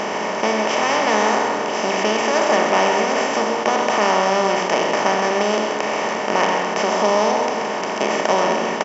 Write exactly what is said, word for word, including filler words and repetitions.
In China, he faces a rising superpower with the economy, but to hold its own.